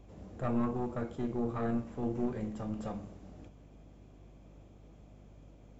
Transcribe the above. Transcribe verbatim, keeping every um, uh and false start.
Tamago Kake Gohan, Fugu and Cham Cham.